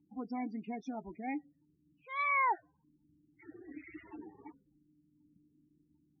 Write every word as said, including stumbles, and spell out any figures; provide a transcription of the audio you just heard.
a couple of times and catch up, okay?